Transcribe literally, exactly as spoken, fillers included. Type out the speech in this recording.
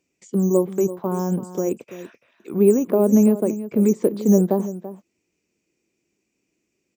some lovely plants. Like, really, gardening is like can be such an investment.